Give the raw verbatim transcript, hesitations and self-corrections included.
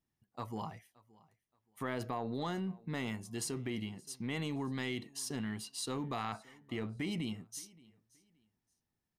of life. For as by one man's disobedience many were made sinners, so by the obedience